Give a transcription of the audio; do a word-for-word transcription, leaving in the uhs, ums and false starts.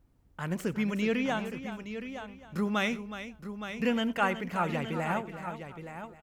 อ่านหนังสือพิมพ์วันนี้หรือยังรู้ไหมรู้ไหมเรื่องนั้นกลายเป็นข่าวใหญ่ไปแล้วข่าวใหญ่ไปแล้ว